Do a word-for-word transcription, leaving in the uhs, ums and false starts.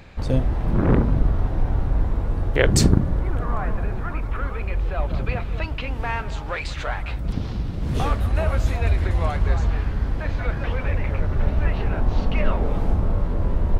Sí. Yet. You're right, that it's really proving itself to be a thinking man's racetrack. I've never seen anything like this. This is a clinic of precision and skill.